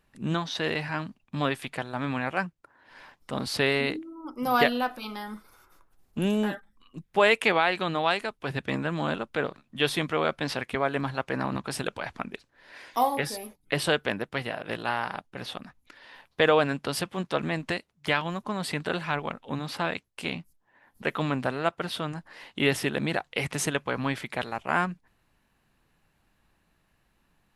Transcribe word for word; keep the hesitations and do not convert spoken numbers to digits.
no se dejan modificar la memoria RAM. Entonces, Mm, no ya vale la pena. mm, Claro. puede que valga o no valga, pues depende del modelo, pero yo siempre voy a pensar que vale más la pena a uno que se le pueda expandir. Ok. Es, eso depende pues ya de la persona. Pero bueno, entonces puntualmente, ya uno conociendo el hardware, uno sabe qué recomendarle a la persona y decirle, mira, este se le puede modificar la RAM,